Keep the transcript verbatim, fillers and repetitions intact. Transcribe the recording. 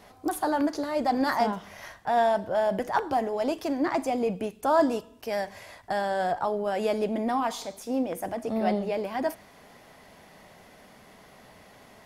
مثلا مثل هيدا النقد آه بتقبله، ولكن النقد يلي بيطالك آه او يلي من نوع الشتيمه اذا بدك، يلي هدف